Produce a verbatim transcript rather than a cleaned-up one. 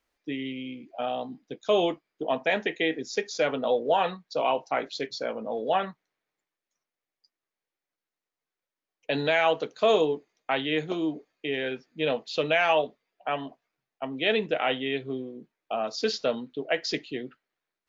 the, um, the code to authenticate is six seven zero one. So I'll type six seven zero one. And now the code iYeeHoo is, you know, so now I'm, I'm getting the iYeeHoo uh, system to execute